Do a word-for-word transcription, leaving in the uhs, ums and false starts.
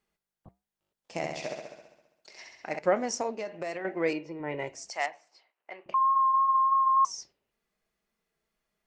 Catch up. I promise I'll get better grades in my next test and